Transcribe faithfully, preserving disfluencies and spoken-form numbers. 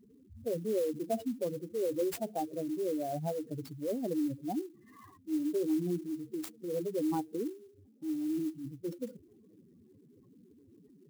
வந்து டிகாஷன் போடுறதுக்கு வெயிட்டாக பாத்திரம் வந்து அழகாக கிடைச்சிது. அலுமினியத்தில் வந்து ஒன் நைன்டி ருபீஸ். இது வந்து எம்ஆர்பி ஒன் நைன்டி ருபீஸ்.